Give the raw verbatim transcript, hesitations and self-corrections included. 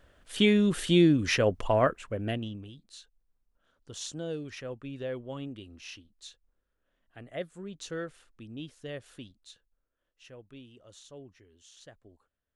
Few, few shall part where many meet, the snow shall be their winding sheet, and every turf beneath their feet shall be a soldier's sepulchre.